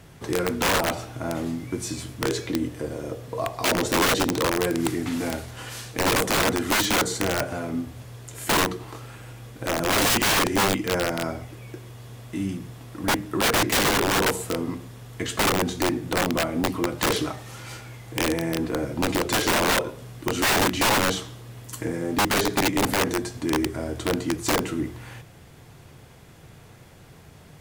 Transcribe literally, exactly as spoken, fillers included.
Erik Ballard, um, which is basically uh, almost a legend already in, uh, in the alternative research uh, um, field. Uh, what he did, he, uh, he re replicated a lot of um, experiments did, done by Nikola Tesla. And uh, Nikola Tesla was a really genius, and he basically invented the uh, twentieth century.